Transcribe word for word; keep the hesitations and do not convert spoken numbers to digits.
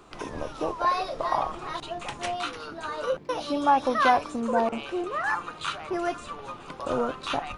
See Michael Jackson by. He would. Oh, check.